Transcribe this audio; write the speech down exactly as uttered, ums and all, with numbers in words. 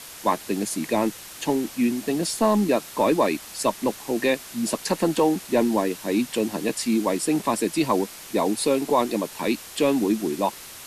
劃定嘅時間從原定嘅三日改為十六號嘅二十七分鐘，因為喺進行一次衛星發射之後，有相關嘅物體將會回落。